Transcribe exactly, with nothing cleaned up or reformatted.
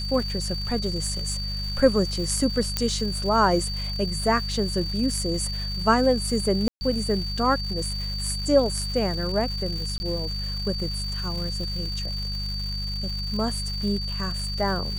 fortress of prejudices, privileges, superstitions, lies, exactions, abuses, violences, iniquities, and darkness still stand erect in this world with its towers of hatred. It must be cast down.